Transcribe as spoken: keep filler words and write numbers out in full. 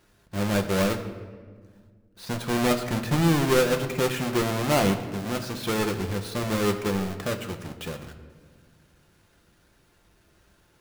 Now, my boy, since we must continue your education during the night, it is necessary that we have some way of getting in touch with each other.